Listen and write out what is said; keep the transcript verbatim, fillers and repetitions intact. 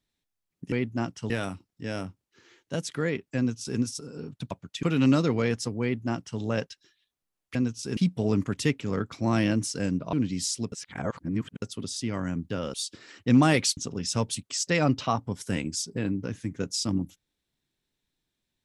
Wade not to. Yeah, yeah, that's great. And it's and it's uh, to put it another way, it's a Wade not to let, and it's people in particular, clients and opportunities slip. And that's what a C R M does. In my experience, at least, helps you stay on top of things. And I think that's some of